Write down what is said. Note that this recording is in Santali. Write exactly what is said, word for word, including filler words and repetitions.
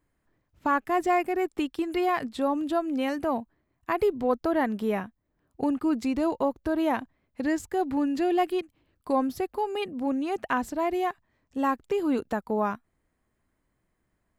ᱯᱷᱟᱸᱠᱟ ᱡᱟᱭᱜᱟ ᱨᱮ ᱛᱤᱠᱤᱱ ᱨᱮᱭᱟᱜ ᱡᱚᱢᱡᱚᱢ ᱧᱮᱞ ᱫᱚ ᱟᱹᱰᱤ ᱵᱚᱛᱚᱨᱟᱱ ᱜᱮᱭᱟ ᱾ ᱩᱱᱠᱩ ᱡᱤᱨᱟᱹᱣ ᱚᱠᱛᱚ ᱨᱮᱭᱟᱜ ᱨᱟᱹᱥᱠᱟᱹ ᱵᱷᱩᱸᱡᱟᱹᱣ ᱞᱟᱹᱜᱤᱫ ᱠᱚᱢ ᱥᱮ ᱠᱚᱢ ᱢᱤᱫ ᱵᱩᱱᱤᱭᱟᱹᱫ ᱟᱥᱨᱟᱭ ᱨᱮᱭᱟᱜ ᱞᱟᱹᱠᱛᱤ ᱦᱩᱭᱩᱜ ᱛᱟᱠᱚᱣᱟ ᱾